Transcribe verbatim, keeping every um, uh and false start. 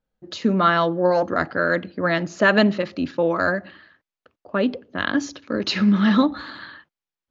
two mile world record. He ran seven fifty-four, quite fast for a two mile.